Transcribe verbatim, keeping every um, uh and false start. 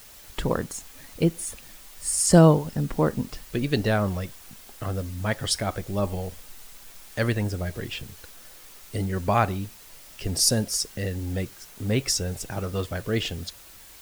towards. It's so important. But even down, like on the microscopic level, everything's a vibration, and your body can sense and make make sense out of those vibrations.